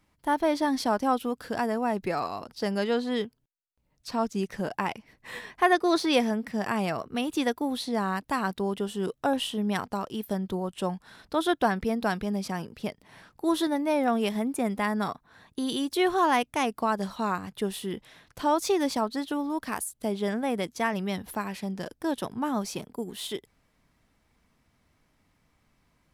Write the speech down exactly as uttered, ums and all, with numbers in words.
搭配上小跳蛛可爱的外表，整个就是超级可爱。它的故事也很可爱哦，每一集的故事啊，大多就是二十秒到一分多钟，都是短篇短篇的小影片。故事的内容也很简单哦，以一句话来概括的话，就是淘气的小蜘蛛卢卡斯在人类的家里面发生的各种冒险故事。